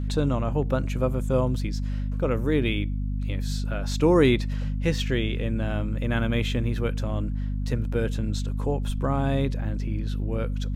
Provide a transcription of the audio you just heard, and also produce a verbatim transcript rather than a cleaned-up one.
written on a whole bunch of other films. He's got a really you know, uh, storied history in um, in animation. He's worked on Tim Burton's The Corpse Bride, and he's worked